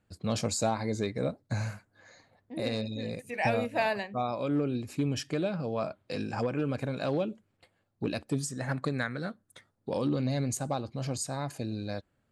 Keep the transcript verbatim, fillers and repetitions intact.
اتناشر ساعة حاجة زي كده آآ كتير ف أوي فعلًا. فأقول له اللي في مشكلة هو ال هاورّي له المكان الأول والactivities اللي إحنا ممكن نعملها، وأقول له إن هي من سبعة لاتناشر ساعة في ال